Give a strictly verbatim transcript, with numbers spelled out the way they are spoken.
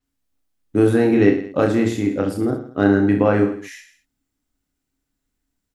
Göz rengiyle acı eşiği arasında aynen bir bağ yokmuş.